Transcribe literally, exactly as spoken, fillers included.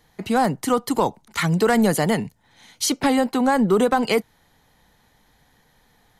발표한 트로트곡 당돌한 여자는 십팔 년 동안 노래방 애